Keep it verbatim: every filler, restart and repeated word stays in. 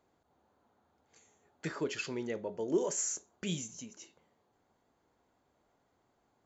ты хочешь у меня баблос спиздить